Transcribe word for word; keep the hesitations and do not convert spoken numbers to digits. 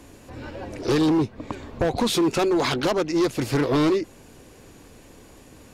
علمي وكسنتن وحقبض إيه في الفرعوني